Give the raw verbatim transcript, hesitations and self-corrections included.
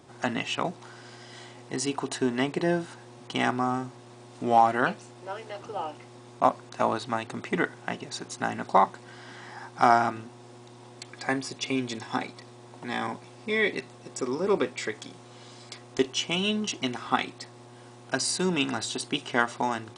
initial is equal to negative gamma water. It's nine o'clock. Oh, that was my computer. I guess it's nine o'clock. Um, times the change in height. Now, here it, it's a little bit tricky. The change in height, assuming, let's just be careful and